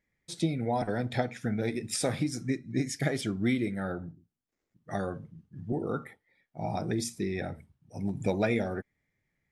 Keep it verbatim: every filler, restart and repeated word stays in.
pristine water, untouched from the. So he's these guys are reading our our work, uh, at least the uh, the lay article.